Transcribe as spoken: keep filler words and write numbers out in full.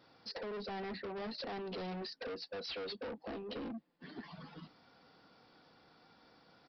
co-designer for West End Games' Ghostbusters role-playing game.